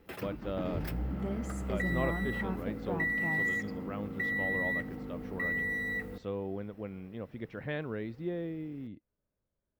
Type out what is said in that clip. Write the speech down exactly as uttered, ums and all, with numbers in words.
but uh, this uh, it's not official, right? So, so the, you know, the rounds are smaller, all that good stuff, shorter. I mean, so when when you know if you get your hand raised, yay!